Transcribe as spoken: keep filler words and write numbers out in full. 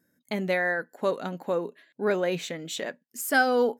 and their quote unquote relationship. So